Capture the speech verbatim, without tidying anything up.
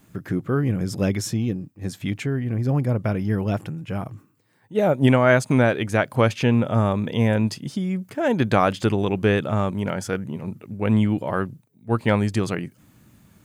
for Cooper, you know, his legacy and his future. You know, he's only got about a year left in the job. Yeah, you know, I asked him that exact question, um, and he kind of dodged it a little bit. Um, you know, I said, you know, when you are working on these deals, are you